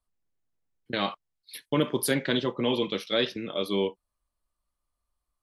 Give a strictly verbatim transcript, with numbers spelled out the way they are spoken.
Ja, hundert Prozent kann ich auch genauso unterstreichen. Also